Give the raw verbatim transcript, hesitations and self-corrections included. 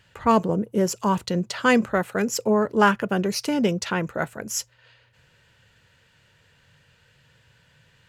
problem is often time preference or lack of understanding time preference.